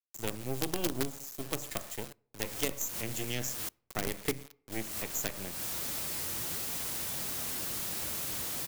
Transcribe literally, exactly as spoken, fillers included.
the movable roof superstructure that gets engineers priapic with excitement.